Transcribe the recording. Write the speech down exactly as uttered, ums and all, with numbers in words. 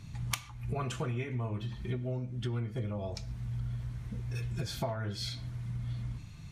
one twenty-eight mode, it won't do anything at all as far as